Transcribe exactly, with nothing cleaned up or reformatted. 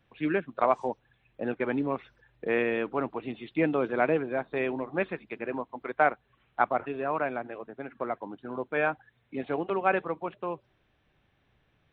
posible. Es un trabajo en el que venimos eh, bueno pues insistiendo desde la AREF desde hace unos meses y que queremos concretar a partir de ahora en las negociaciones con la Comisión Europea. Y en segundo lugar he propuesto